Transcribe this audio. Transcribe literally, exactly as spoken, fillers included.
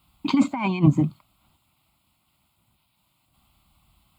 لسه هينزل.